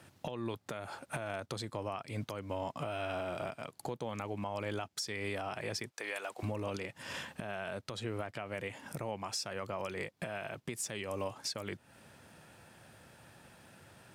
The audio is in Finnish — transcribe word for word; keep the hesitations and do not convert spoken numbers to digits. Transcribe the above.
ollut ää, tosi kova intoimo ää, kotona, kun mä olin lapsi ja, ja sitten vielä kun mulla oli ää, tosi hyvä kaveri Roomassa, joka oli ää, pizzaiolo. Se oli